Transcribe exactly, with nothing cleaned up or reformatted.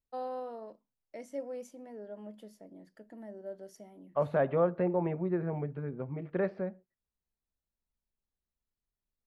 Oh, ese Wii sí me duró muchos años, creo que me duró doce O años. sea, yo tengo mi Wii desde, desde dos mil trece